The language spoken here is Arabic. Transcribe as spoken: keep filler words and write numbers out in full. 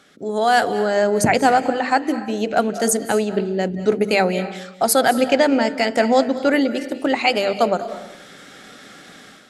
وهو و- وساعتها بقى كل حد بيبقى ملتزم قوي بال- بالدور بتاعه يعني. اصلا قبل كده ما كان كان هو الدكتور اللي بيكتب كل حاجه يعتبر.